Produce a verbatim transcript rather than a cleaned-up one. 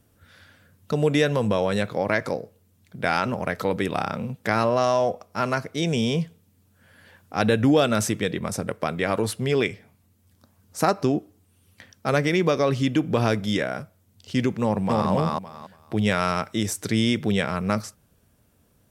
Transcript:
Kemudian membawanya ke Oracle. Dan Oracle bilang, kalau anak ini ada dua nasibnya di masa depan, dia harus milih. Satu, anak ini bakal hidup bahagia, hidup normal, normal. punya istri, punya anak,